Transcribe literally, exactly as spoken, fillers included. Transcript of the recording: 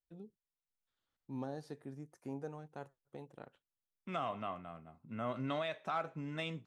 mas acredito que ainda não é tarde para entrar. Não, não, não, não. Não, não é tarde nem de